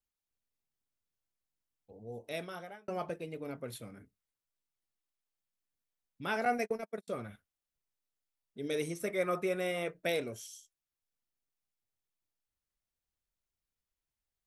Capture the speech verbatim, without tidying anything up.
O es más grande o más pequeño que una persona. Más grande que una persona. Y me dijiste que no tiene pelos.